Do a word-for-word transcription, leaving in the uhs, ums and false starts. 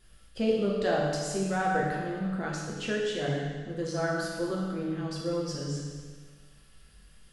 Kate looked up to see Robert coming across the churchyard with his arms full of greenhouse roses.